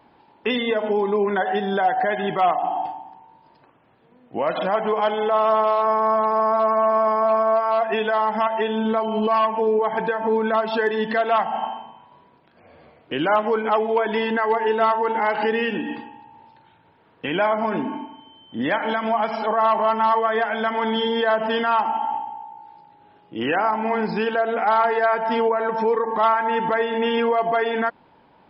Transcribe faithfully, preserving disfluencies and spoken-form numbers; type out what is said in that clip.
إن يقولون إلا كذبا وأشهد أن لا إله إلا الله وحده لا شريك له إله الأولين وإله الآخرين إله يعلم أسرارنا ويعلم نياتنا يا منزل الآيات والفرقان بيني وبينك